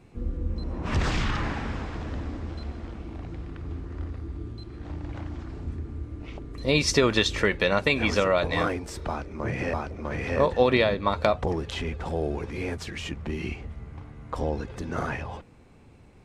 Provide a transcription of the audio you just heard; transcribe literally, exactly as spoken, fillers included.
He's still just trooping. I think he's alright now. Blind spot in my head. Spot in my head. Oh, audio muck up. Bullet-shaped hole where the answer should be. Call it denial.